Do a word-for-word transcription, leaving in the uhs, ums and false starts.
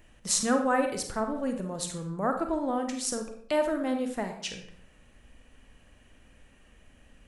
The Snow White is probably the most remarkable laundry soap ever manufactured.